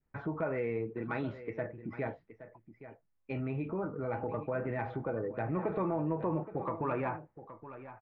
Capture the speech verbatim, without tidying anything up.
azúcar de- del maíz, que es artificial. En México la Coca-Cola tiene azúcar de verdad. No que tomo, no tomo Coca-Cola ya,